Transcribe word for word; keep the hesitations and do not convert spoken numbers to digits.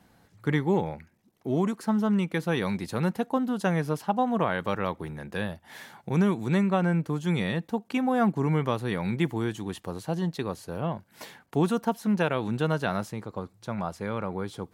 그리고 오육삼삼님께서 영디, 저는 태권도장에서 사범으로 알바를 하고 있는데 오늘 운행 가는 도중에 토끼 모양 구름을 봐서 영디 보여주고 싶어서 사진 찍었어요. 보조 탑승자라 운전하지 않았으니까 걱정 마세요 라고 해주셨고,